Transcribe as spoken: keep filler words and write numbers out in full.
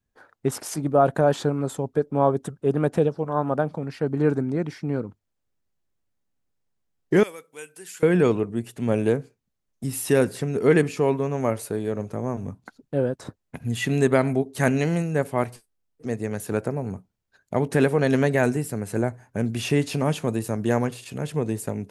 eskisi gibi arkadaşlarımla sohbet muhabbeti elime telefonu almadan konuşabilirdim diye düşünüyorum. Ya bak bende şöyle olur büyük ihtimalle. Hissiyat. Şimdi öyle bir şey olduğunu varsayıyorum, tamam mı? Evet. Şimdi ben bu kendimin de fark etmediği mesela, tamam mı? Ya bu telefon elime geldiyse mesela, ben bir şey için açmadıysam, bir amaç için açmadıysam